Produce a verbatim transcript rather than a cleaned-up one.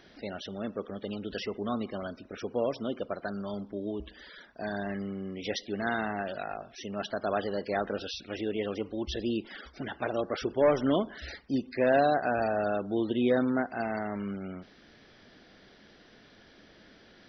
fent en el seu moment però que no tenien dotació econòmica en l'antic pressupost, no? I que per tant no han pogut eh, gestionar, eh, si no ha estat a base de que altres regidories els han pogut cedir una part del pressupost, no? I que eh, voldríem eh,